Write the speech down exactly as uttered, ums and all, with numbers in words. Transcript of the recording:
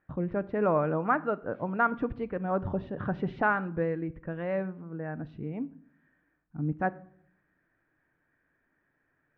החולשות שלו. לעומת זאת, אמנם צ'ופצ'יק מאוד חששן בלהתקרב לאנשים, מצד